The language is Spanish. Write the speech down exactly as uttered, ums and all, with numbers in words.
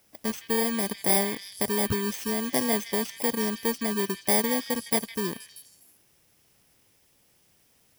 decide marcar por la división de las dos corrientes mayoritarias del partido.